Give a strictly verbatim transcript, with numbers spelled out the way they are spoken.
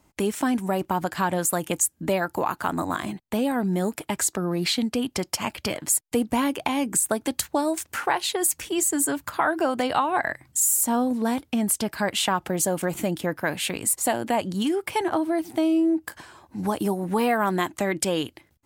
They find ripe avocados like it's their guac on the line. They are milk expiration date detectives. They bag eggs like the twelve precious pieces of cargo they are. So let Instacart shoppers overthink your groceries so that you can overthink what you'll wear on that third date.